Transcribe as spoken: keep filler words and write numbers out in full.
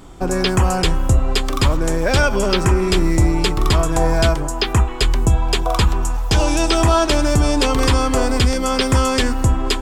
Anybody, all they ever see, all they ever. So you're the one that I'm in, I'm in, I'm in, I'm in, I'm in.